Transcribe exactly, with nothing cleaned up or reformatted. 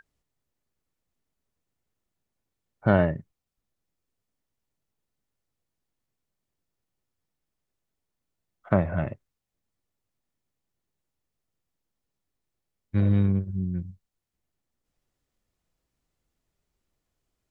はい。はいはい。うーん。